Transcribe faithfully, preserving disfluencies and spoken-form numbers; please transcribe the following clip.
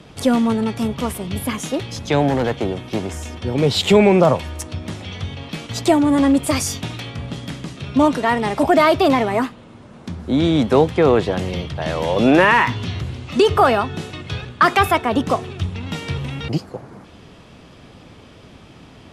卑怯者の転校生三橋。卑怯者だけ欲求です。いやおめえ卑怯者だろ。卑怯者の三橋、文句があるならここで相手になるわよ。いい度胸じゃねえかよ女。リコよ、赤坂リコ。リコ。